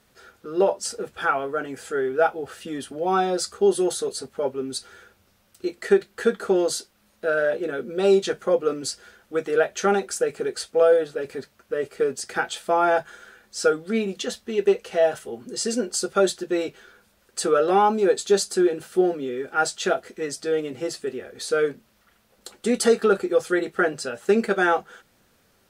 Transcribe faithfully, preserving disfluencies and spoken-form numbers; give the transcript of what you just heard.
Lots of power running through. That will fuse wires, cause all sorts of problems. It could could cause uh, you know, major problems with the electronics. They could explode. They could they could catch fire. So really, just be a bit careful. This isn't supposed to be to alarm you. It's just to inform you, as Chuck is doing in his video. So do take a look at your three D printer. Think about